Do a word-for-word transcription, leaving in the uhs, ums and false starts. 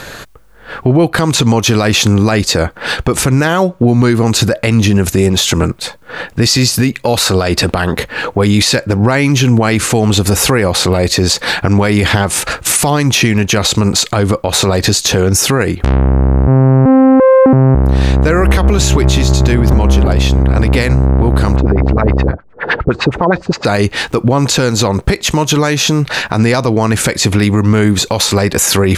Well, we'll come to modulation later, but for now we'll move on to the engine of the instrument. This is the oscillator bank, where you set the range and waveforms of the three oscillators and where you have fine-tune adjustments over oscillators two and three. There are a couple of switches to do with modulation, and again we'll come to these later. But suffice to say that one turns on pitch modulation and the other one effectively removes oscillator three